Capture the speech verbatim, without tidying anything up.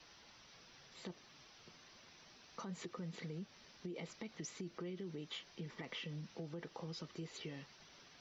Consequently, we expect to see greater wage inflation over the course of this year.